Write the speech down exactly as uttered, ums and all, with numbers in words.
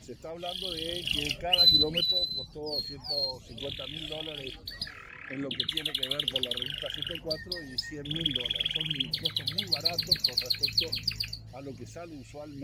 Se está hablando de que cada kilómetro costó ciento cincuenta mil dólares en lo que tiene que ver por la revista ciento cuatro y cien mil dólares. Son costos muy baratos con respecto a lo que sale usualmente.